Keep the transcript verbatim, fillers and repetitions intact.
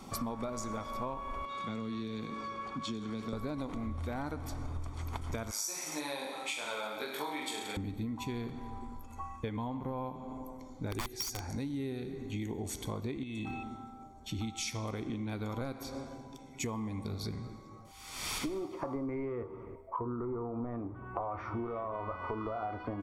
ما بعضی وقتها برای جلوه دادن اون درد در ذهن شنونده طوری جلوه میدیم که امام را در یک صحنه گیر و افتاده ای که هیچ چاره‌ای ندارد جا میندازیم. این کلمه کل یوم عاشورا و کل ارض